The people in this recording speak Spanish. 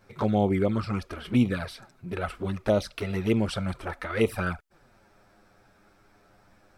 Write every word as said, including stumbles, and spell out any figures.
cómo vivamos nuestras vidas, de las vueltas que le demos a nuestra cabeza.